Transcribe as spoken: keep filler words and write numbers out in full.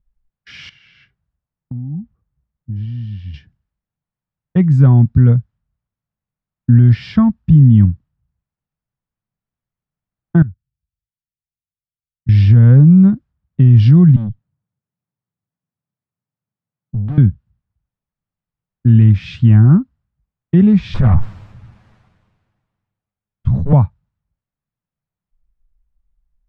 ch, ou, j. Exemple. Le champignon. un. Jeune et joli. deux. Les chiens et les chats. trois.